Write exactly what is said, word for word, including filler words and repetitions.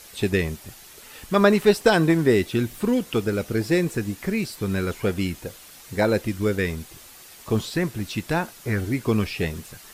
precedente, ma manifestando invece il frutto della presenza di Cristo nella sua vita, Galati due venti, con semplicità e riconoscenza,